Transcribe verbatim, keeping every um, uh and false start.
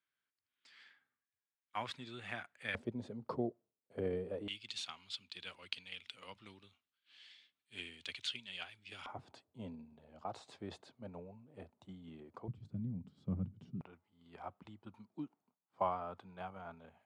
Afsnittet her af Fitness M K øh, er ikke det samme som det, der originalt er uploadet. Øh, da Katrine og jeg, vi har haft en øh, retstvist med nogle af de øh, coaches, der er nævnt, så har det betydet, at vi har blibet dem ud fra den nærværende